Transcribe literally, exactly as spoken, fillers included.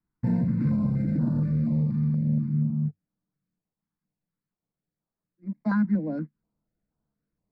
Fabulous.